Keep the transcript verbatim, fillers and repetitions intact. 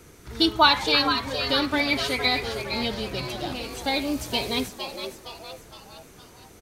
Keep watching, don't burn your sugar, and you'll be good to go. It's starting to get nice, nice, nice.